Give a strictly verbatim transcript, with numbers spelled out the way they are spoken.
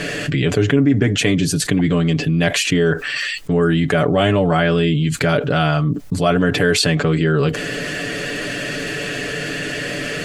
be. If there's going to be big changes, it's going to be going into next year, where you've got Ryan O'Reilly, you've got um, Vladimir Tarasenko here. Like,